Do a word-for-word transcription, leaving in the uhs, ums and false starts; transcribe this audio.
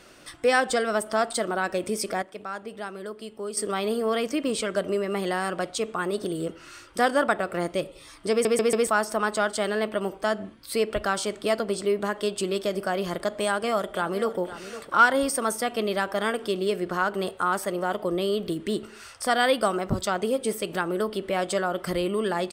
पेय जल व्यवस्था चरमरा गई थी। शिकायत के बाद भी ग्रामीणों की कोई सुनवाई नहीं हो रही थी। भीषण गर्मी में महिलाएं और बच्चे पानी के लिए दर दर भटक रहे थे। जब इस फास्ट समाचार चैनल ने प्रमुखता से प्रकाशित किया तो बिजली विभाग के जिले के अधिकारी हरकत में आ गए और ग्रामीणों को आ रही समस्या के निराकरण के लिए विभाग ने आज शनिवार को नई डीपी सरारी गाँव में पहुँचा दी है, जिससे ग्रामीणों की पेयजल और घरेलू लाइट